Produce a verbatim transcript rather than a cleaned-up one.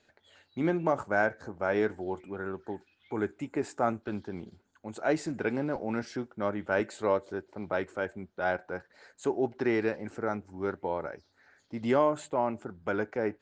Niemand mag werk geweier word oor hulle po politieke standpunte nie. Ons eis 'n dringende ondersoek na die wijkraadslid van Wijk vyf en dertig se optrede en verantwoordbaarheid. Die D A staan vir billikheid